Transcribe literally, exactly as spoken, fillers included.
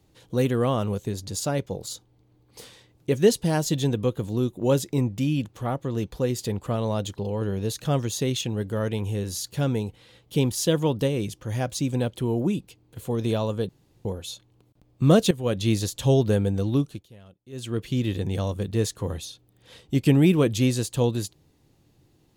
later on with his disciples. If this passage in the book of Luke was indeed properly placed in chronological order, this conversation regarding his coming came several days, perhaps even up to a week, before the Olivet Discourse. Much of what Jesus told them in the Luke account is repeated in the Olivet Discourse. You can read what Jesus told his